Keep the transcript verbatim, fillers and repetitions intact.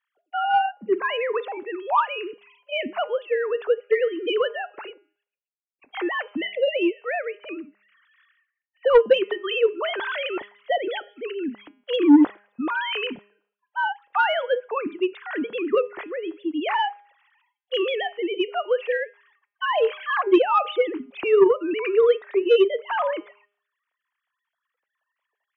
If I hear what you've been wanting, and publisher which would surely be with them. And that's meant to be for everything. So basically, when I'm setting up things in my uh, file that's going to be turned into a print-ready P D F in Affinity Publisher, I have the option to manually create a italics.